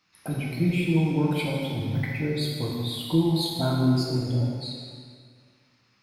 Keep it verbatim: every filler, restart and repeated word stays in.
Educational workshops and lectures for schools, families and adults.